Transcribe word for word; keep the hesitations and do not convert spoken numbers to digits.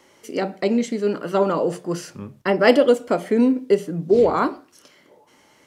Ja, eigentlich wie so ein Saunaaufguss. Hm. Ein weiteres Parfüm ist Boa.